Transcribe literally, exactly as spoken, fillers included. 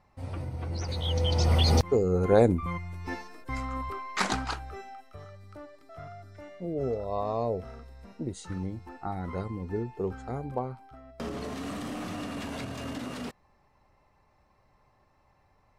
Keren. Wow, di sini ada mobil truk sampah.